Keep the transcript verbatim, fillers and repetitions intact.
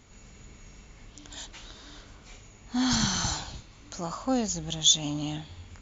плохое изображение